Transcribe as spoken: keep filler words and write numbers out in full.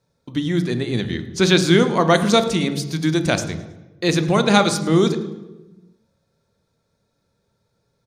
will be used in the interview, such as Zoom or Microsoft Teams to do the testing. It's important to have a smooth